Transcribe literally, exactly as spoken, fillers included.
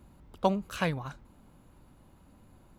ต้องใครวะ